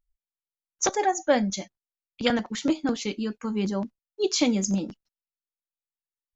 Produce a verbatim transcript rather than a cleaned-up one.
Co teraz będzie? Janek uśmiechnął się i odpowiedział: nic się nie zmieni.